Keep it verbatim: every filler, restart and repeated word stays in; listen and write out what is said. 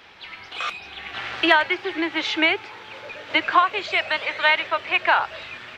Yeah, this is Missus Schmidt. The coffee shipment is ready for pickup.